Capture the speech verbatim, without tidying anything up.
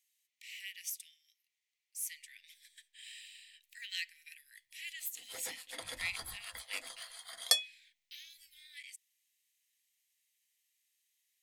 pedestal syndrome, for lack of a better word. Pedestal syndrome, right? So it's like, all we want is